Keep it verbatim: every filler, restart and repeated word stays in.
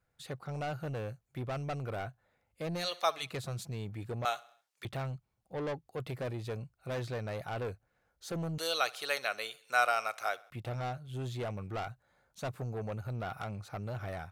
सेबखांना होनो बिबान बानग्रा एनेल पाब्लिकेशन्सनि बिगोमा बिथां अलक अधिकारीजों रायज्लायनाय आरो सोमोन्दो लाखिलायनानै नारा नाथा बिथाङा जुजियामोनब्ला जाफुंगौमोन होनना आं साननो हाया।